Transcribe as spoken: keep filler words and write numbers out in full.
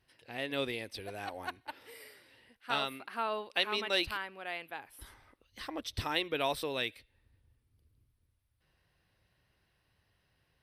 I know the answer to that one. how um, how I how mean, much like, time would I invest? How much time, but also like